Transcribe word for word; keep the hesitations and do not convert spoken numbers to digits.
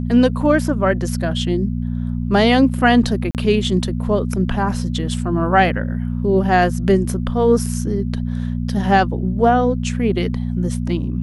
In the course of our discussion, my young friend took occasion to quote some passages from a writer who has been supposed to have well treated this theme.